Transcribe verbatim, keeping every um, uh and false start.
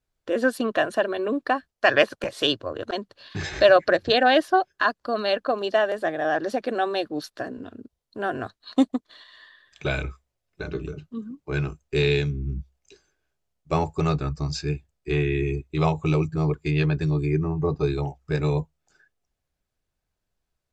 Eso sin cansarme nunca. Tal vez que sí, obviamente. Pero prefiero eso a comer comida desagradable, o sea que no me gusta. No, no, no. Claro, claro, claro. Ujú. Bueno, em, vamos con otro entonces. Eh, y vamos con la última porque ya me tengo que ir en un rato, digamos. Pero